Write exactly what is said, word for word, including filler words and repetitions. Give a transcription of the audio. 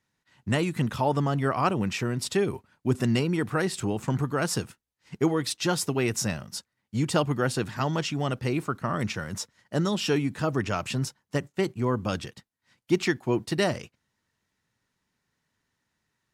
Now you can call them on your auto insurance too with the Name Your Price tool from Progressive. It works just the way it sounds. You tell Progressive how much you want to pay for car insurance, and they'll show you coverage options that fit your budget. Get your quote today